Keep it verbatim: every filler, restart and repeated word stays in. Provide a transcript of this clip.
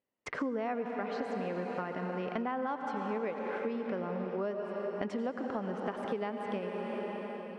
Cool air refreshes me, replied Emily, and I love to hear it creep along the woods and to look upon this dusky landscape.